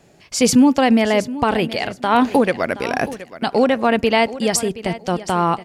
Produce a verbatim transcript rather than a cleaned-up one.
Siis mulla tulee mieleen siis pari kertaa. Uuden vuoden bileet. No uuden vuoden bileet ja sitten tota,